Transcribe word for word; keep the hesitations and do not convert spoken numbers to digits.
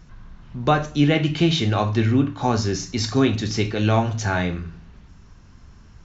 But eradication of the root causes is going to take a long time.